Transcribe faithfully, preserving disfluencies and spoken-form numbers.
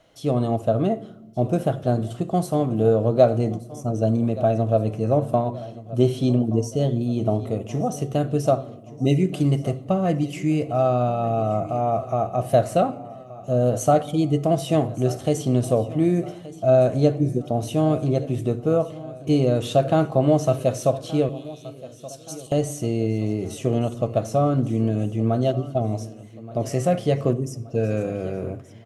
Si on est enfermé, on peut faire plein de trucs ensemble, euh, regarder des dessins animés par exemple avec les enfants, des films ou des séries. Donc, euh, tu vois, c'était un peu ça. Mais vu qu'ils n'étaient pas habitués à, à, à- à faire ça, euh, ça a créé des tensions. Le stress, il ne sort plus, euh, il y a plus de tensions, il y a plus de peur, et euh, chacun commence à faire sortir son stress et sur une autre personne d'une d'une manière différente. Donc, c'est ça qui a causé cette, euh,